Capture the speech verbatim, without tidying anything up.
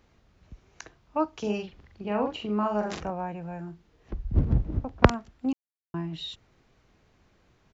окей, я очень мало разговариваю, но ты пока не понимаешь.